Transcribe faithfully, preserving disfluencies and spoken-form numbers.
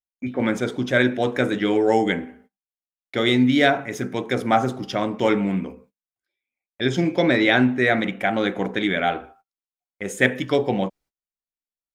y comencé a escuchar el podcast de Joe Rogan, que hoy en día es el podcast más escuchado en todo el mundo. Él es un comediante americano de corte liberal, escéptico como